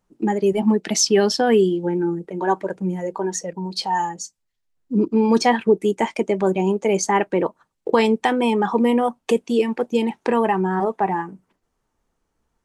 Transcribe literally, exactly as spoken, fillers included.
Madrid es muy precioso y bueno, tengo la oportunidad de conocer muchas, m- muchas rutitas que te podrían interesar, pero cuéntame más o menos qué tiempo tienes programado para,